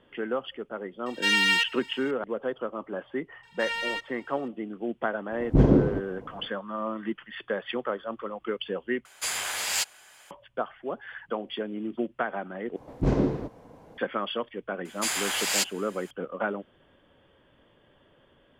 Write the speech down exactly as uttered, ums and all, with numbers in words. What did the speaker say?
que lorsque, par exemple, une structure doit être remplacée, ben, on tient compte des nouveaux paramètres euh, concernant les précipitations, par exemple, que l'on peut observer parfois. Donc, il y a des nouveaux paramètres. Ça fait en sorte que, par exemple, là, ce ponceau-là va être rallongé.